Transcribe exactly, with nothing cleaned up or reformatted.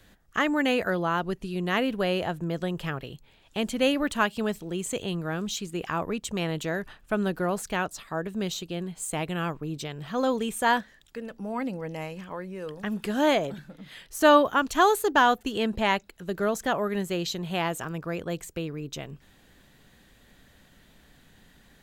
I'm Renee Erlob with the United Way of Midland County, and today we're talking with Lisa Ingram. She's the Outreach Manager from the Girl Scouts Heart of Michigan, Saginaw region. Hello, Lisa. Good morning, Renee. How are you? I'm good. So um, tell us about the impact the Girl Scout organization has on the Great Lakes Bay region.